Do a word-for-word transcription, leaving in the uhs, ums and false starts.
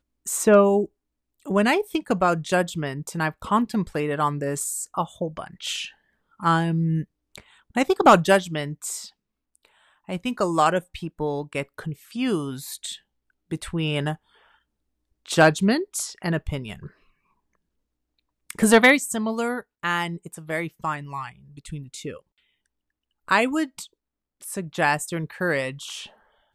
So when I think about judgment, and I've contemplated on this a whole bunch, um, when I think about judgment, I think a lot of people get confused between judgment and opinion, because they're very similar and it's a very fine line between the two. I would suggest or encourage